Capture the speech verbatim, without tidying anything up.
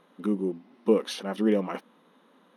Google Books, and I have to read it on my